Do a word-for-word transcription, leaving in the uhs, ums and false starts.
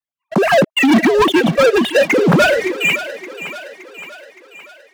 By the second page.